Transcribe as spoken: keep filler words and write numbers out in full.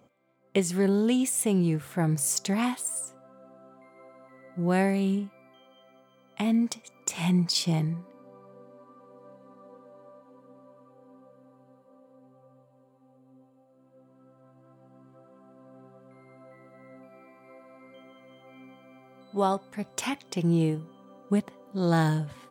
is releasing you from stress, worry, and tension. While protecting you with love.